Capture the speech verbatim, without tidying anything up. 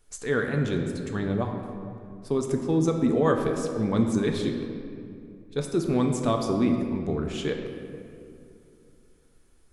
Stare engines to drain it off, so as to close up the orifice from whence it issued, just as one stops a leak on board a ship.